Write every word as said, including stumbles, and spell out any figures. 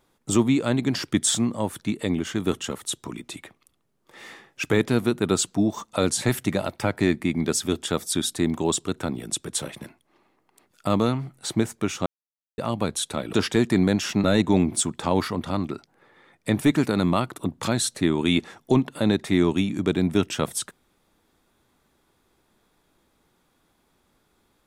sowie einigen Spitzen auf die englische Wirtschaftspolitik. Später wird er das Buch als heftige Attacke gegen das Wirtschaftssystem Großbritanniens bezeichnen. Aber Smith beschreibt die Arbeitsteilung, unterstellt den Menschen Neigung zu Tausch und Handel, entwickelt eine Markt- und Preistheorie und eine Theorie über den Wirtschafts-